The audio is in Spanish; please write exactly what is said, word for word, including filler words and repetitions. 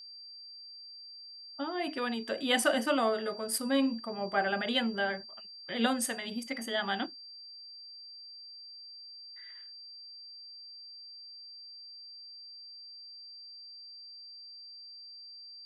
Ay, qué bonito. Y eso, eso lo, lo consumen como para la merienda. El once me dijiste que se llama, ¿no?